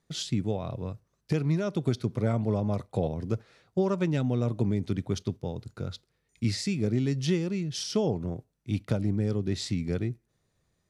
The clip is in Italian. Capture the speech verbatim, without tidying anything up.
passivo A V A. Terminato questo preambolo a Marcord, ora veniamo all'argomento di questo podcast. I sigari leggeri sono i Calimero dei sigari?